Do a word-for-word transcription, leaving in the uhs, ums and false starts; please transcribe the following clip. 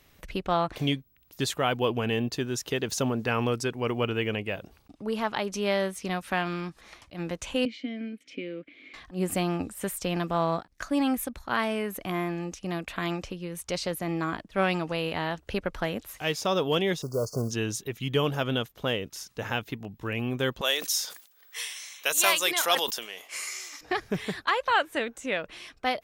people. Can you describe what went into this kit? If someone downloads it, what what are they going to get? We have ideas, you know, from invitations to using sustainable cleaning supplies and, you know, trying to use dishes and not throwing away uh, paper plates. I saw that one of your suggestions is if you don't have enough plates, to have people bring their plates. That sounds yeah, like know, trouble to me. I thought so, too. But